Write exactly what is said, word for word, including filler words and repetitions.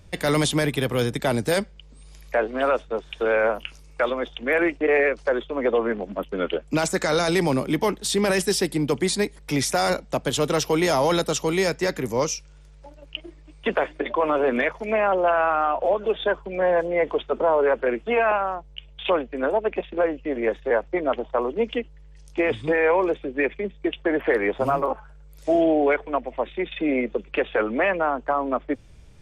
Καλό μεσημέρι, κύριε Πρόεδρε, τι κάνετε? Καλημέρα σας. Καλό μεσημέρι και ευχαριστούμε για το βήμα που μας δίνετε. Να είστε καλά, λίμωνο. Λοιπόν, σήμερα είστε σε κινητοποίηση, είναι κλειστά τα περισσότερα σχολεία, όλα τα σχολεία, τι ακριβώς? Κοιτάξτε, εικόνα δεν έχουμε, αλλά όντως έχουμε μια εικοσιτετράωρη απεργία σε όλη την Ελλάδα και συλλαλητήρια σε Αθήνα, Θεσσαλονίκη και mm-hmm. σε όλες τις διευθύνσεις και τις περιφέρειες. Mm-hmm. Ανάλογα που έχουν αποφασίσει οι τοπικές ΕΛΜΕ να κάνουν αυτή